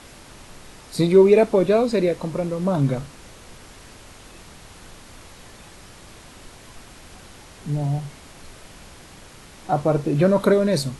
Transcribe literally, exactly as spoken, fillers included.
Si yo hubiera apoyado sería comprando manga. No. Aparte, yo no creo en eso.